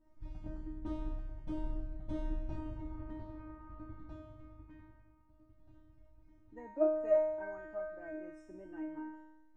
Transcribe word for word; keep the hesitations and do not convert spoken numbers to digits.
The book that I want to talk about is The Midnight Hunt.